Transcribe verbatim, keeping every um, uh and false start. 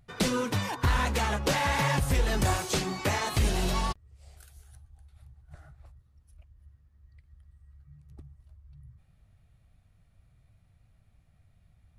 Dude, I got a bad feeling about you, bad feeling.